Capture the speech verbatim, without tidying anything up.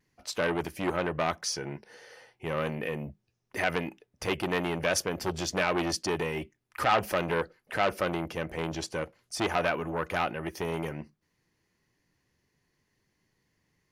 started with a few hundred bucks, and you know, and and haven't taken any investment until just now. We just did a crowdfunder crowdfunding campaign just to see how that would work out and everything. And